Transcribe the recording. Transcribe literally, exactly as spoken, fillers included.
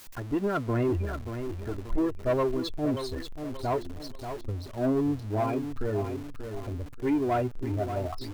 I did not blame him, for the poor fellow was homesick, doubtless, for his own wide prairie and the free life we had lost.